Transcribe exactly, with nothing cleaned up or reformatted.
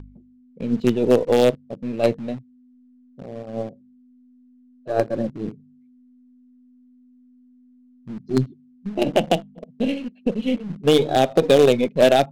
इन चीज़ों को और अपनी लाइफ में अ, क्या करें कि जी नहीं आप तो कर लेंगे खैर आप